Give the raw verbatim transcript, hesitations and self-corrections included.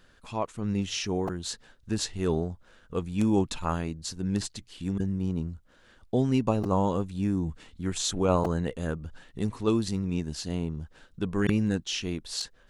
Caught from these shores, this hill, of you, O tides, the mystic human meaning. Only by law of you, your swell and ebb, enclosing me the same, the brain that shapes,